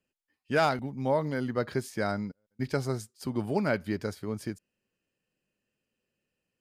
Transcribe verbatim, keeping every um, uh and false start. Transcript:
Ja, guten Morgen, lieber Christian. Nicht, dass das zur Gewohnheit wird, dass wir uns jetzt